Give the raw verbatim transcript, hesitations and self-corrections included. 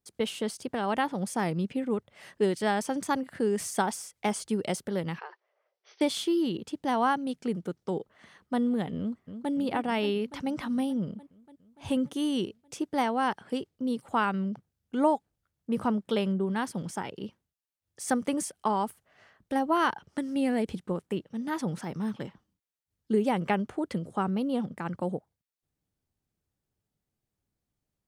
suspicious ที่แปลว่าน่าสงสัยมีพิรุธหรือจะสั้นๆก็คือ sus s u s ไปเลยนะคะ fishy ที่แปลว่ามีกลิ่นตุๆมันเหมือนมันมีอะไรทะเม้งทะเม้ง hanky ที่แปลว่าเฮ้ยมีความโลกมีความเกรงดูน่าสงสัย something's off แปลว่ามันมีอะไรผิดปกติมันน่าสงสัยมากเลยหรืออย่างการพูดถึงความไม่เนียนของการโกหก